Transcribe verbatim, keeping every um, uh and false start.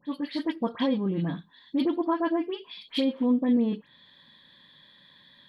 চোখের সাথে কথাই বলি না। যেটুকু ফাঁকা থাকি সেই ফোনটা নিয়ে